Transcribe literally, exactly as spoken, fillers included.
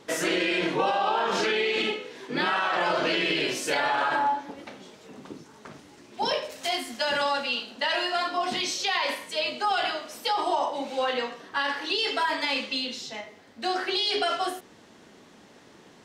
Син Божий народився. Будьте здорові, даруй вам Боже щастя й долю, всього у волю, а хліба найбільше. До хліба пос...